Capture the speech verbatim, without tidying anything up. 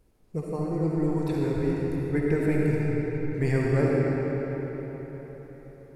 The founder of logo therapy, Viktor Frankl, may have well